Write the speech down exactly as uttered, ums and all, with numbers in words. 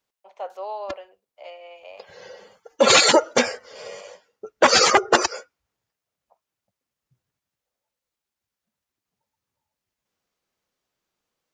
computador, é...